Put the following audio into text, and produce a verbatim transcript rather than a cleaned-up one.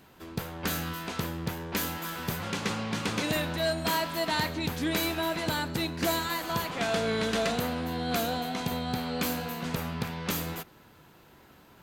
You lived a life that I could dream of. You laughed and cried like a